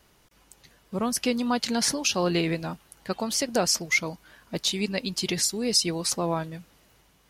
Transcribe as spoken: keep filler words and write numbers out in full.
Вронский внимательно слушал Левина, как он всегда слушал, очевидно интересуясь его словами.